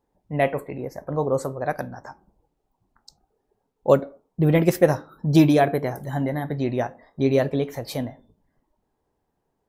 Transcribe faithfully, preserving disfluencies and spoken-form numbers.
Net of TDS है, अपन को gross up वगैरह करना था। और डिविडेंड किस पे था, जीडीआर पे था, ध्यान देना यहाँ पे जीडीआर, जीडीआर के लिए एक सेक्शन है।